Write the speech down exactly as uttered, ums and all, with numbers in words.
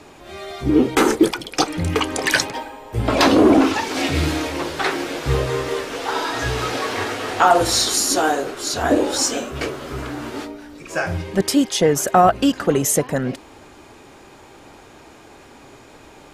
I was so, so sick. Exactly. The teachers are equally sickened.